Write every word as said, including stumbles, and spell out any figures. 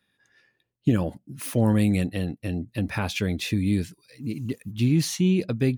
you know, forming and, and, and, and pastoring two youth. Do you see a big